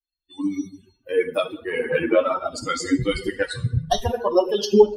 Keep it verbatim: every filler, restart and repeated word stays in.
un eh, dato que ayudará a esclarecer todo este caso. Hay que recordar que él estuvo